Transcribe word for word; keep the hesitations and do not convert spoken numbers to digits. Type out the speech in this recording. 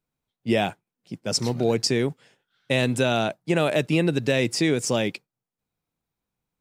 Yeah. Keith, that's, that's my boy too. And, uh, you know, at the end of the day too, it's like,